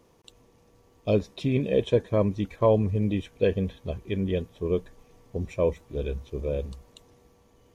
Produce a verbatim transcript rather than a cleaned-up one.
Als Teenager kam sie kaum Hindi sprechend nach Indien zurück, um Schauspielerin zu werden.